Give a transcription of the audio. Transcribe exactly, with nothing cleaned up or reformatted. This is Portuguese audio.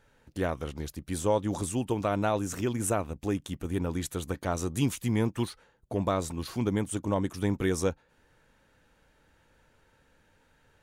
Partilhadas neste episódio resultam da análise realizada pela equipa de analistas da Casa de Investimentos com base nos fundamentos económicos da empresa